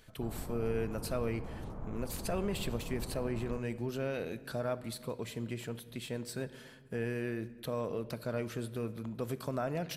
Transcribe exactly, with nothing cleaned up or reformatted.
Tu w, na całej, w całym mieście, właściwie w całej Zielonej Górze kara blisko osiemdziesiąt tysięcy, to ta kara już jest do, do wykonania.